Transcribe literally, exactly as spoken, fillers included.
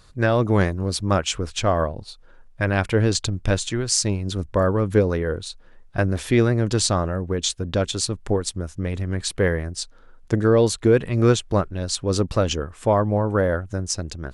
Nell Gwyn was much with Charles, and after his tempestuous scenes with Barbara Villiers, and the feeling of dishonor which the Duchess of Portsmouth made him experience, the girl's good English bluntness was a pleasure far more rare than sentiment.